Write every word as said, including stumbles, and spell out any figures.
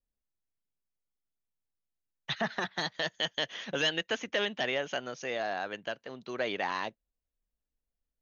O sea, neta, sí te aventarías a, no sé, a aventarte un tour a Irak.